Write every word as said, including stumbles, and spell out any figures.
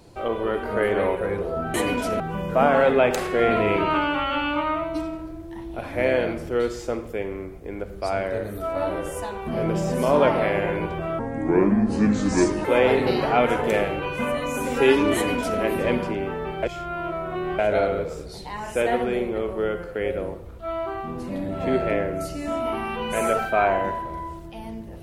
Over a cradle. Fire-like training. A hand throws something in the fire. And a smaller hand runs into the flame and out again. Singed and empty. Shadows settling over a cradle. Two hands and a fire.